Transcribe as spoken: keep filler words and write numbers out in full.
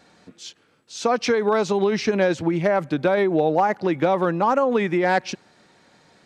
Such a resolution as we have today will likely govern not only the action